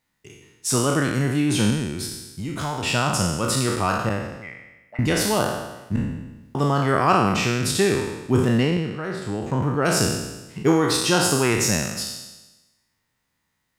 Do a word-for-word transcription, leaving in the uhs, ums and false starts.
Celebrity interviews or news, you call the shots on what's in your podcast. And guess what? Call them on your auto insurance too, with the name and price tool from Progressive. It works just the way it sounds.